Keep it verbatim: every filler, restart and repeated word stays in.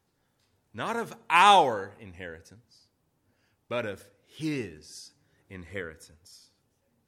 Not of our inheritance, but of His inheritance.